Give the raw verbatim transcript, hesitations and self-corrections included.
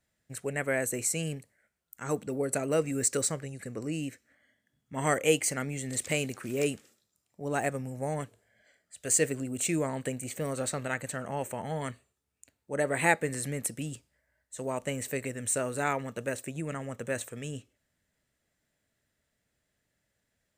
whenever as they seemed. I hope the words I love you is still something you can believe. My heart aches and I'm using this pain to create. Will I ever move on? Specifically with you, I don't think these feelings are something I can turn off or on. Whatever happens is meant to be. So while things figure themselves out, I want the best for you and I want the best for me.